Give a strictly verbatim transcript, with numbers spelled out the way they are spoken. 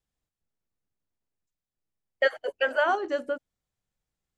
¿Ya estás cansado? ¿Ya estás?